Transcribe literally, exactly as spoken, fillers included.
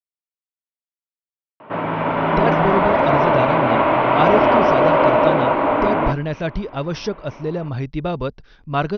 त्याचबरोबर अर्जदारांना आरएफक्यू सादर करताना त्यात भरण्यासाठी आवश्यक असलेल्या माहितीबाबत मार्ग